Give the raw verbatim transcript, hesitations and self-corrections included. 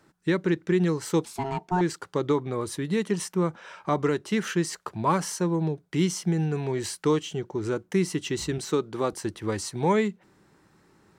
я предпринял собственный поиск подобного свидетельства, обратившись к массовому письменному источнику за тысяча семьсот двадцать восьмой